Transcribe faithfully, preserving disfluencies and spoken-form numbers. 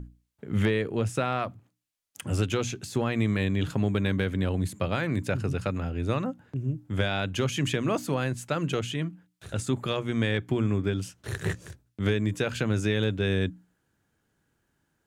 והוא עשה, אז הג'וש סוויינים נלחמו ביניהם באבן יער ומספריים, ניצח איזה אחד מהאריזונה, והג'ושים שהם לא סוויין, סתם ג'ושים, עשו קרב עם פול נודלס, וניצח שם איזה ילד